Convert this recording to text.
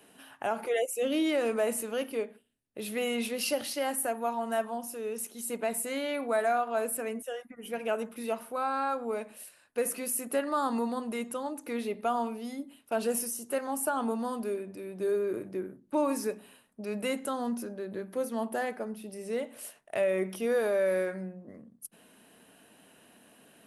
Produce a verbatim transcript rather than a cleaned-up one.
Alors que la série, euh, bah, c'est vrai que je vais, je vais chercher à savoir en avance euh, ce qui s'est passé, ou alors euh, ça va être une série que je vais regarder plusieurs fois, ou, euh, parce que c'est tellement un moment de détente que j'ai pas envie. Enfin, j'associe tellement ça à un moment de, de, de, de pause, de détente, de, de pause mentale, comme tu disais, euh, que, euh,